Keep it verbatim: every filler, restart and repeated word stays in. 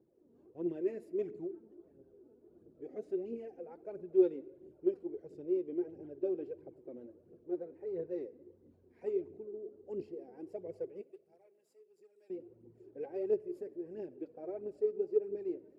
هم ناس ملكوا بحسن نية العقارات الدولية، ملكوا بحسن نية بمعنى أن الدولة جت حطت ثمنها. مثلا الحي هذايا حي كله أنشئ عام سبعة وسبعين بقرار من السيد وزير المالية، العائلات اللي ساكنة هنا بقرار من السيد وزير المالية.